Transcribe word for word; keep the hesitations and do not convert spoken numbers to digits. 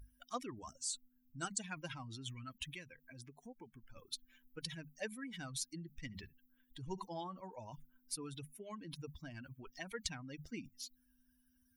The other was, not to have the houses run up together, as the corporal proposed, but to have every house independent, to hook on or off, so as to form into the plan of whatever town they please.